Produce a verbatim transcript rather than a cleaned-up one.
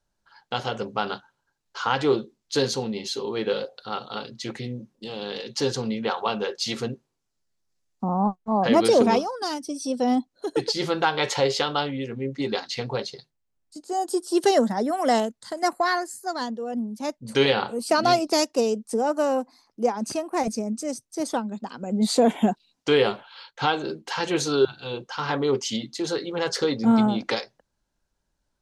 那他怎么办呢？他就赠送你所谓的呃呃，就跟呃赠送你两万的积分。哦哦，那这有啥用呢？这积分？这积分大概才相当于人民币两千块钱。这这这积分有啥用嘞？他那花了四万多，你才对呀、啊，相当于再给折个两千块钱，这这算个哪门子事儿啊？对呀、啊，他他就是呃，他还没有提，就是因为他车已经给你改。嗯